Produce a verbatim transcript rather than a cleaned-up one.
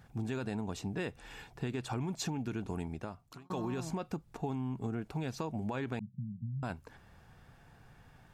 문제가 되는 것인데 되게 젊은 층들을 노립니다. 그러니까 아. 오히려 스마트폰을 통해서 모바일 뱅킹한